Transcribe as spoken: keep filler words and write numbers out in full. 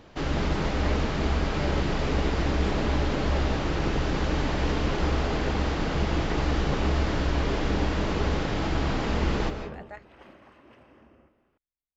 يبقى تحت